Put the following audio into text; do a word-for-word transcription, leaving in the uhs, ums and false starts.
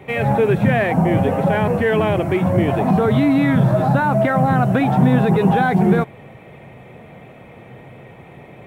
Dance to the shag music, the South Carolina beach music. So you use the South Carolina beach music in Jacksonville?